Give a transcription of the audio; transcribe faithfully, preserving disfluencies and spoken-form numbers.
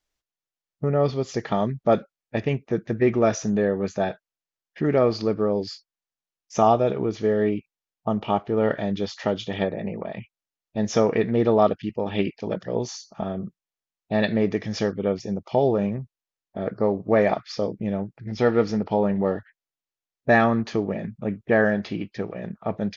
Who knows what's to come? But I think that the big lesson there was that Trudeau's Liberals saw that it was very unpopular and just trudged ahead anyway. And so it made a lot of people hate the Liberals, um, and it made the Conservatives in the polling uh, go way up. So, you know, the Conservatives in the polling were bound to win, like guaranteed to win up until